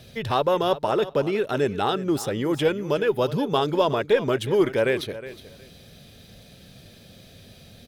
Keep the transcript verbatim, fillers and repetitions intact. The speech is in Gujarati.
ઢાબામાં પાલક પનીર અને નાનનું સંયોજન મને વધુ માંગવા માટે મજબૂર કરે છે.